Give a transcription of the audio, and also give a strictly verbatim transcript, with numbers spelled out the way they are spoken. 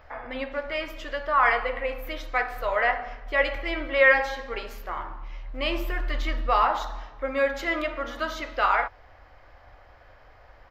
Me një protestë qytetare dhe krejtësisht paqësore, t'ja rikthejmë vlerat Shqipërisë tonë. Nesër të gjithë bashkë, për mirëqenie për çdo shqiptar,